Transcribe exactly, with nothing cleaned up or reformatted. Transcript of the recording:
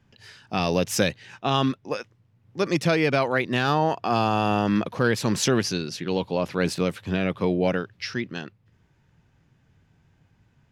uh, let's say. Um, let, let me tell you about right now, um, Aquarius Home Services, your local authorized dealer for Connecticut water treatment.